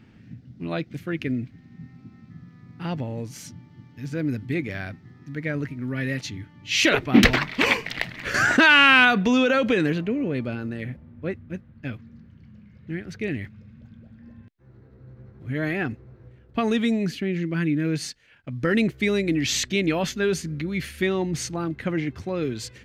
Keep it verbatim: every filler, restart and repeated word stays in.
Like the freaking eyeballs. Is them the big eye. The big guy looking right at you. Shut up, eyeball. Ha! Blew it open. There's a doorway behind there. Wait, what? Oh. Alright, let's get in here. Well, here I am. Upon leaving stranger behind, you notice a burning feeling in your skin. You also notice a gooey film slime covers your clothes.